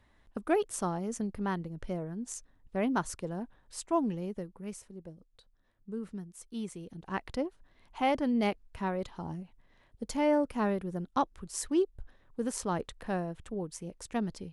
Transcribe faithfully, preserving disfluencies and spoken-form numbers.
Of great size and commanding appearance, very muscular, strongly though gracefully built, movements easy and active, head and neck carried high, the tail carried with an upward sweep with a slight curve towards the extremity.